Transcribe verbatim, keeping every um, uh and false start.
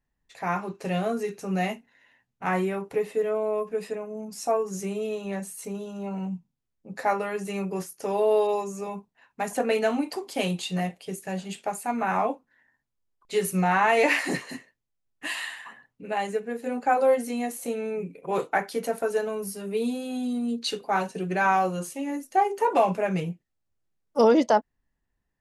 Carro, trânsito, né? Aí eu prefiro, prefiro um solzinho, assim, um, um calorzinho gostoso, mas também não muito quente, né? Porque senão a gente passa mal, desmaia. Mas eu prefiro um calorzinho assim. o- Aqui tá fazendo uns vinte e quatro graus, assim, tá, tá bom pra mim. Hoje tá